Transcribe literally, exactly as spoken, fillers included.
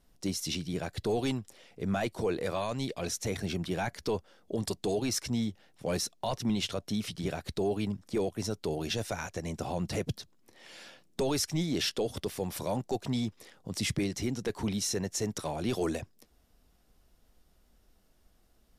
artistische Direktorin, Michael Errani als technischem Direktor und der Doris Knie, die als administrative Direktorin die organisatorischen Fäden in der Hand hat. Doris Knie ist Tochter von Franco Knie und sie spielt hinter den Kulissen eine zentrale Rolle.